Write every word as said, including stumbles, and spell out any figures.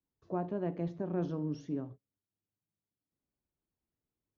quatre d'aquesta resolució.